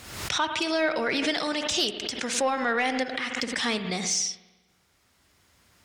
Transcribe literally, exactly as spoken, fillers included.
popular, or even own a cape to perform a random act of kindness.